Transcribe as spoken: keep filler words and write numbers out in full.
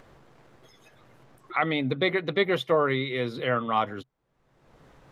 I mean, the bigger the bigger story is Aaron Rodgers